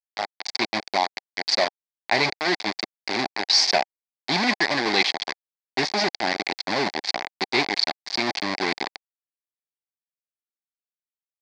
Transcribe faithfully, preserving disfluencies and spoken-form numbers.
uh, speaking to yourself, I'd encourage you to date yourself. Even if you're in a relationship, this is a time to get to know yourself, to date yourself, see what you enjoy doing.